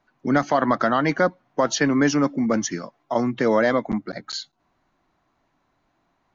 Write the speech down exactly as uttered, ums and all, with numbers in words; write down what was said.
Una forma canònica pot ser només una convenció, o un teorema complex.